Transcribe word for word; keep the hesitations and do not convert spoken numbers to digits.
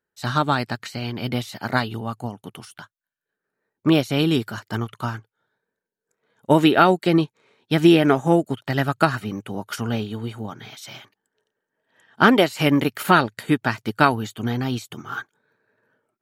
havaitakseen edes rajua kolkutusta. Mies ei liikahtanutkaan. Ovi aukeni ja vieno houkutteleva kahvintuoksu leijui huoneeseen. Anders Henrik Falk hypähti kauhistuneena istumaan.